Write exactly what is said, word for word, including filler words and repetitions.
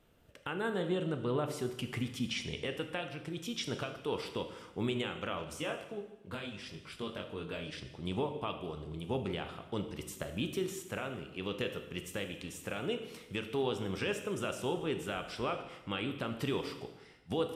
Она, наверное, была все-таки критичной. Это так же критично, как то, что у меня брал взятку гаишник. Что такое гаишник? У него погоны, у него бляха. Он представитель страны. И вот этот представитель страны виртуозным жестом засовывает за обшлаг мою там трешку. Вот